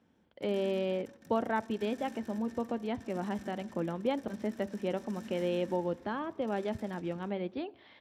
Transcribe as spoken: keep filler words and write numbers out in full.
eh, por rapidez, ya que son muy pocos días que vas a estar en Colombia. Entonces te sugiero como que de Bogotá te vayas en avión a Medellín.